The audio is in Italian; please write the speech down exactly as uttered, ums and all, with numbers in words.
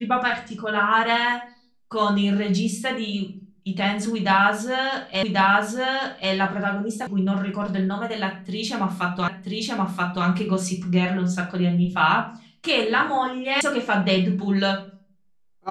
tipo particolare con il regista di It Ends With Us e, With Us e la protagonista, cui non ricordo il nome dell'attrice, ma ha fatto, attrice, ma ha fatto anche Gossip Girl un sacco di anni fa, che è la moglie che fa Deadpool.